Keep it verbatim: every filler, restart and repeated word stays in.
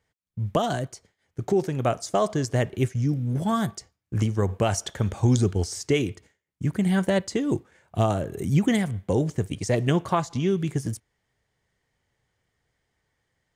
But the cool thing about Svelte is that if you want the robust composable state, you can have that too. Uh, you can have both of these at no cost to you because it's